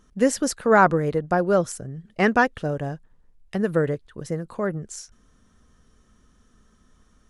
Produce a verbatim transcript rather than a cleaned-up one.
This was corroborated by Wilson and by Clodagh, and the verdict was in accordance.